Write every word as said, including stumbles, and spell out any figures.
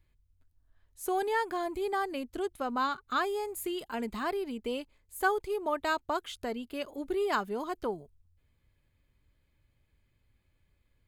સોનિયા ગાંધીના નેતૃત્વમાં આઈએનસી અણધારી રીતે સૌથી મોટા પક્ષ તરીકે ઉભરી આવ્યો હતો.